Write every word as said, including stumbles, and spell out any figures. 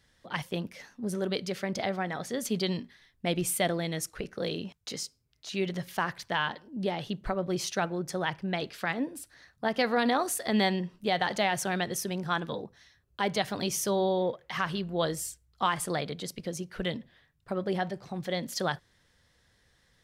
I think was a little bit different to everyone else's. He didn't maybe settle in as quickly just due to the fact that, yeah, he probably struggled to like make friends like everyone else. And then, yeah, that day I saw him at the swimming carnival, I definitely saw how he was isolated just because he couldn't probably have the confidence to like